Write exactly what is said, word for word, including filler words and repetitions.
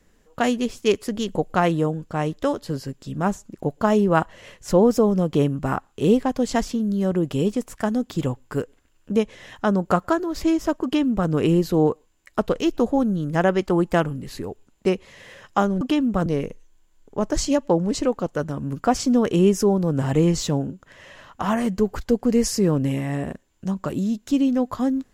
かいでして、次ごかい、よんかいと続きます。ごかいは創造の現場、映画と写真による芸術家の記録。で、あの画家の制作現場の映像、あと絵と本に並べて置いてあるんですよ。で、あの現場で、私やっぱ面白かったのは昔の映像のナレーション。あれ独特ですよね。なんか言い切りの感じ